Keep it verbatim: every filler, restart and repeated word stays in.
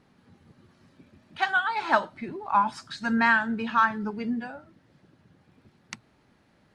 "Can I help you?" asks the man behind the window.